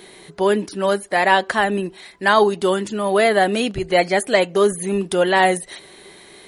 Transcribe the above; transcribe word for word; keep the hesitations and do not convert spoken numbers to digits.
bond notes that are coming. Now we don't know whether maybe they're just like those Zim dollars.